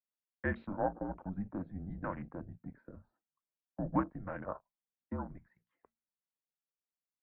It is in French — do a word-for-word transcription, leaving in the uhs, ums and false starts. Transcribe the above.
Elle se rencontre aux États-Unis dans l'État du Texas, au Guatemala et au Mexique.